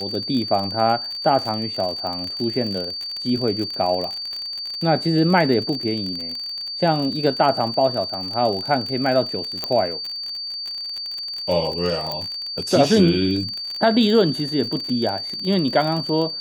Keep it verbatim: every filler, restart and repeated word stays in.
的地方，它大肠与小肠出现的机会就高了。那其实卖的也不便宜呢，像一个大肠包小肠，它我看可以卖到九十块哦。哦，对啊，其实它利润其实也不低啊，因为你刚刚说